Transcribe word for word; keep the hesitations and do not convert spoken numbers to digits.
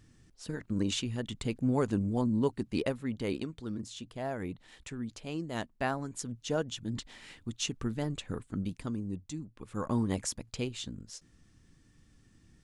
Certainly she had to take more than one look at the everyday implements she carried to retain that balance of judgment which should prevent her from becoming the dupe of her own expectations.